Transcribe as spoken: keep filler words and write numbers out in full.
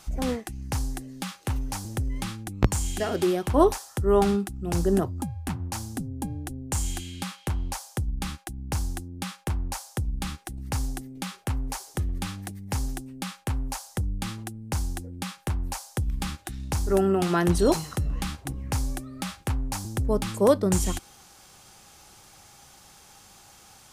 Daudi ako rong nung genok. Rong nung manjuk. Pot ko donsak.